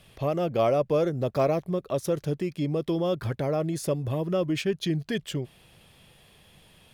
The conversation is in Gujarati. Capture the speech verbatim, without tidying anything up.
નફાના ગાળા પર નકારાત્મક અસર થતી કિંમતોમાં ઘટાડાની સંભાવના વિશે ચિંતિત છું.